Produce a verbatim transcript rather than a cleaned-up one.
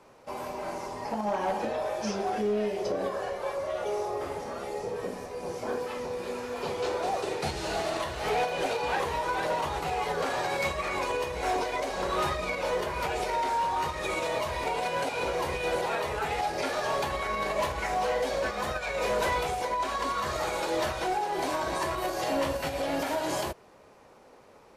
God and Creator.